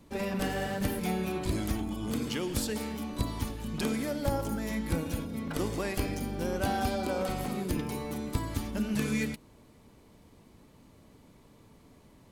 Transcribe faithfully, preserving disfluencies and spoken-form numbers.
Hey man, if you do, Josie, do you love me, girl, the way that I love you? And do you